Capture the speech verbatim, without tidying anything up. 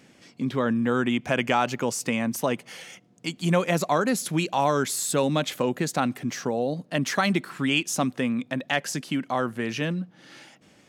into our nerdy pedagogical stance, like, you know, as artists, we are so much focused on control and trying to create something and execute our vision.